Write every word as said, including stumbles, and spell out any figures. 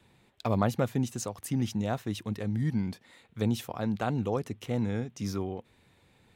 Aber manchmal finde ich das auch ziemlich nervig und ermüdend, wenn ich vor allem dann Leute kenne, die so